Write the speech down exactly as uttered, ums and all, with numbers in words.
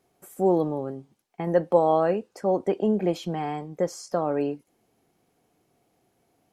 full moon, and the boy told the Englishman the story.